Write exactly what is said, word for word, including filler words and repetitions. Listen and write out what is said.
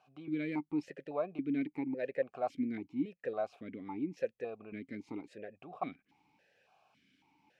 Di wilayah persekutuan dibenarkan mengadakan kelas mengaji, kelas fardu ain serta menunaikan solat sunat duha.